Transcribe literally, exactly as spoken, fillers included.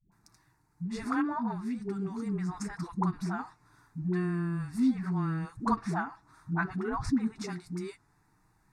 J'ai vraiment envie d'honorer mes ancêtres comme ça, de vivre comme ça, avec leur spiritualité,